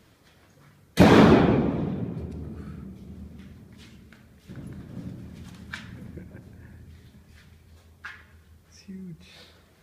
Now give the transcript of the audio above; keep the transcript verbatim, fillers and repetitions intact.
It's huge.